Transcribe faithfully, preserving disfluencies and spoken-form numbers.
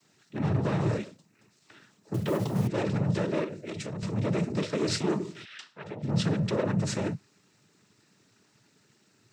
Hecho,